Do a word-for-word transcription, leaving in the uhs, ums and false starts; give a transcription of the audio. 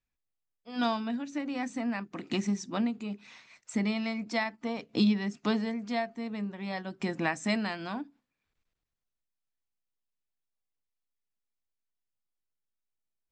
No, mejor sería cena porque se supone que sería en el yate y después del yate vendría lo que es la cena, ¿no?